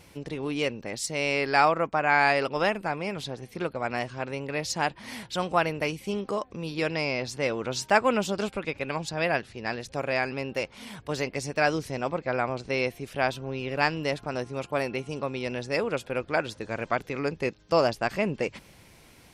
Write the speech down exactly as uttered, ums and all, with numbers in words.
contribuyentes. El ahorro para el Govern también, o sea, es decir, lo que van a dejar de ingresar son cuarenta y cinco millones de euros. Está con nosotros porque queremos saber al final esto realmente pues en qué se traduce, ¿no? Porque hablamos de cifras muy grandes cuando decimos cuarenta y cinco millones de euros, pero claro, esto hay que repartirlo entre toda esta gente.